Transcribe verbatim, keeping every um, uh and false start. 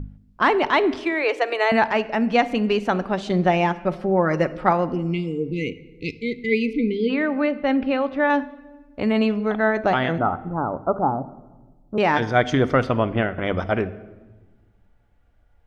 I'm I'm curious. I mean, I, I I'm guessing based on the questions I asked before that probably no. But are you familiar with M K Ultra in any regard? Like, I am not. No. Okay. Yeah. It's actually the first time I'm hearing about it.